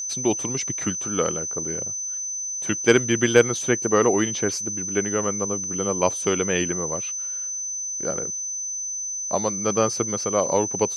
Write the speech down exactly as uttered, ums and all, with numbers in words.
içerisinde oturmuş bir kültürle alakalı ya. Türklerin birbirlerine sürekli böyle oyun içerisinde birbirlerini görmeden de birbirlerine laf söyleme eğilimi var. Yani ama nedense mesela Avrupa Batı